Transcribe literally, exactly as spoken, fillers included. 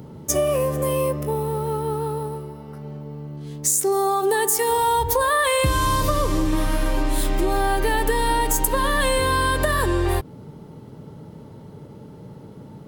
Дивний Бог, словно теплая волна, благодать Твоя.